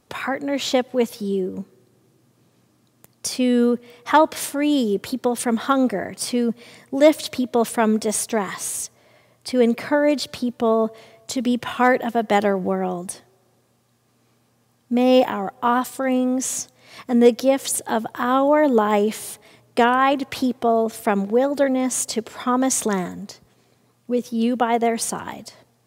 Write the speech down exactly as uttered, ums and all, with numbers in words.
partnership with you to help free people from hunger, to lift people from distress, to encourage people to be part of a better world. May our offerings and the gifts of our life guide people from wilderness to promised land with you by their side.